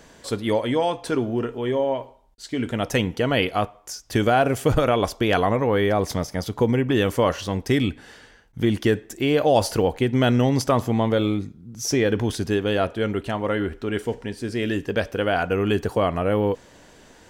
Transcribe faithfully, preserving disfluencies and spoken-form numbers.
Så att jag, jag tror, och jag skulle kunna tänka mig att tyvärr för alla spelarna då i Allsvenskan så kommer det bli en försäsong till. Vilket är astråkigt, men någonstans får man väl se det positiva i att du ändå kan vara ute och det förhoppningsvis är lite bättre väder och lite skönare. Och